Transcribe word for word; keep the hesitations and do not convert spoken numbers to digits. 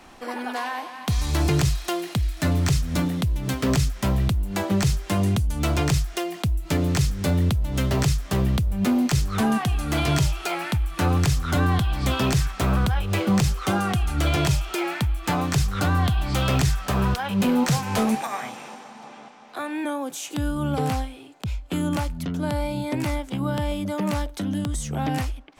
You like, you like to play in every way, don't like to lose, right?